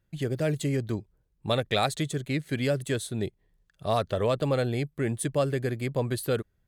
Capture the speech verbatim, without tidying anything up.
ఎగతాళి చెయ్యొద్దు. మన క్లాస్ టీచర్కి ఫిర్యాదు చేస్తుంది, ఆ తర్వాత మనల్ని ప్రిన్సిపాల్ దగ్గరకి పంపిస్తారు.